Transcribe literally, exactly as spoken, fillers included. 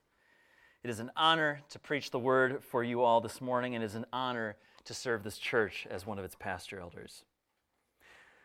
It is an honor to preach the word for you all this morning, and it is an honor to serve this church as one of its pastor elders.